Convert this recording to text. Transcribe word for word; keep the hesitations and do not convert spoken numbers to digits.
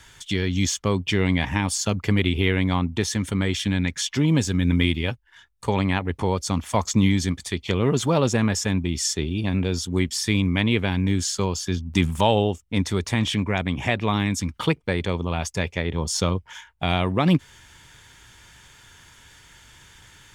You spoke during a House subcommittee hearing on disinformation and extremism in the media, calling out reports on Fox News in particular, as well as M S N B C. And as we've seen, many of our news sources devolve into attention-grabbing headlines and clickbait over the last decade or so, uh, running